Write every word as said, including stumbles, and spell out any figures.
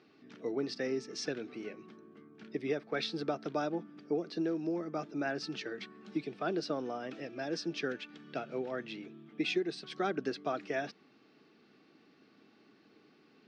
or Wednesdays at seven p.m. If you have questions about the Bible or want to know more about the Madison Church, you can find us online at madison church dot org. Be sure to subscribe to this podcast